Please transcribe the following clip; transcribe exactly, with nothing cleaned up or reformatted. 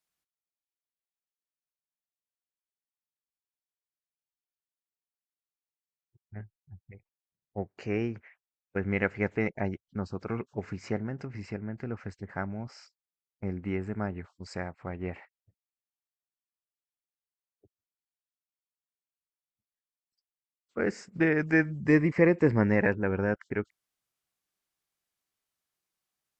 Ah, ok. Ok, pues mira, fíjate, ahí- nosotros oficialmente, oficialmente lo festejamos el diez de mayo, o sea, fue ayer. Pues de, de, de diferentes maneras, la verdad, creo